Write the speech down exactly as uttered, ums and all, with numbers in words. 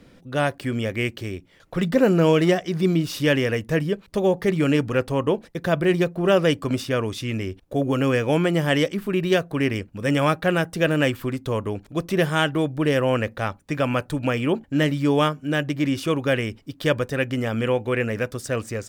ga kiumia gĩkĩ. Kũringana na ũrĩa ithimi cia rĩera itariĩ, tũgokerio nĩ mbura tondũ ĩkambĩrĩria kuura thaa ikũmi cia rũcinĩ. Koguo nĩ wega ũmenye harĩa iburi rĩaku rĩrĩ. Mũthenya wa kana tigana na iburi tondũ gũtirĩ handũ mbura ĩroneka tiga matu mairũ na riũa na ndigiri cia ũrugarĩ ikĩambatĩra nginya mĩrongo ĩrĩ na ithatũ Celsius